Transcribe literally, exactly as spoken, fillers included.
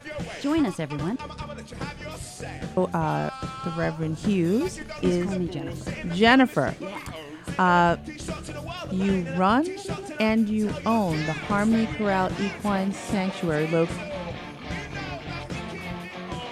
Join us, everyone. Oh, uh, the Reverend Hughes is call me Jennifer. Jennifer. Yeah. Uh, you run and you own the Harmony Corral Equine Sanctuary located.